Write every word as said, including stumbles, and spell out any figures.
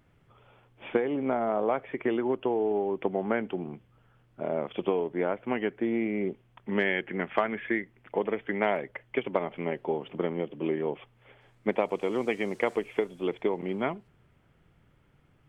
θέλει να αλλάξει και λίγο το, το momentum ε, αυτό το διάστημα, γιατί με την εμφάνιση κόντρα στην ΑΕΚ και στον Παναθηναϊκό, στην πρεμιέρα του play-off, με τα αποτελέσματα γενικά που έχει φέρει το τελευταίο μήνα,